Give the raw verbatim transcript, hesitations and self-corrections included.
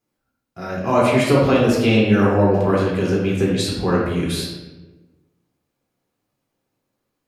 Uh, oh, if you're still playing this game, you're a horrible person 'cause it means that you support abuse.